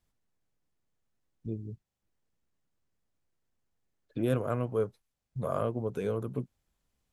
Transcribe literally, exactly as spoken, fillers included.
Sí, sí, hermano, pues, nada, como te digo, no te preocupes.